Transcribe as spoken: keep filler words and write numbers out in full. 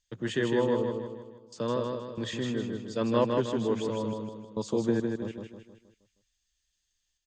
Çok bir şey bulamadım. Sana tanışayım dedim. Sen ne yapıyorsun boş zamanında? Nasıl hobilerin var?